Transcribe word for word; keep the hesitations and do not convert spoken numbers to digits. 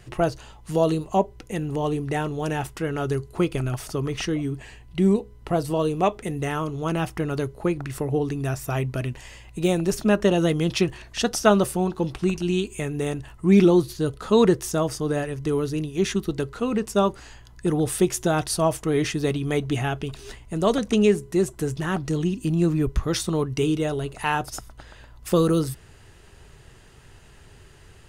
press volume up and volume down one after another quick enough. So make sure you do press volume up and down one after another quick before holding that side button. Again, this method, as I mentioned, shuts down the phone completely and then reloads the code itself, so that if there was any issues with the code itself, it will fix that software issues that you might be having. And the other thing is, this does not delete any of your personal data like apps, photos,